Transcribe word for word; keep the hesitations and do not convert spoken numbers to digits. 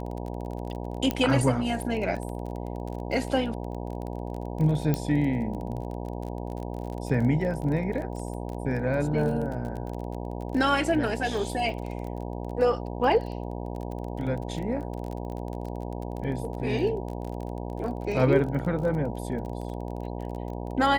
Y tiene Agua. semillas negras. Estoy... No sé si... ¿Semillas negras? ¿Será sí. la...? No, esa no, esa no sé. Lo... ¿Cuál? La chía. Este... Okay. Okay. A ver, mejor dame opciones. No,